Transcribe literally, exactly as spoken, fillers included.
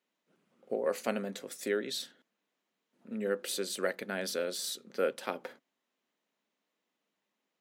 or fundamental theories. NeurIPS is recognized as the top